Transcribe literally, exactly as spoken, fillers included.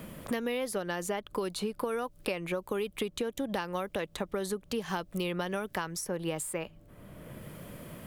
নামেৰে জনাজাত কোঝিকোড়ক কেন্দ্ৰ কৰি তৃতীয়টো ডাঙৰ তথ্য প্ৰযুক্তি হাব নিৰ্মাণৰ কাম চলি আছে।